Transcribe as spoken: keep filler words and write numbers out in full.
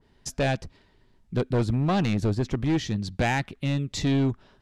that th those monies, those distributions back into